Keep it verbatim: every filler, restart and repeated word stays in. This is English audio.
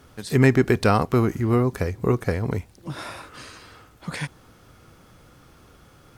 It may be a bit dark, but you were okay. We're okay, aren't we? Okay.